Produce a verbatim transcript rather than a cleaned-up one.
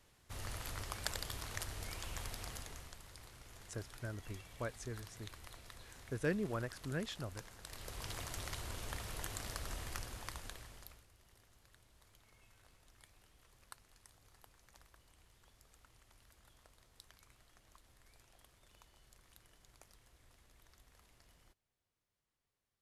says Penelope, quite seriously. There's only one explanation of it.